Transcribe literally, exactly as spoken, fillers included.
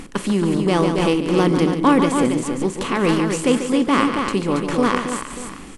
A few well-paid London artisans will carry you safely back to your class.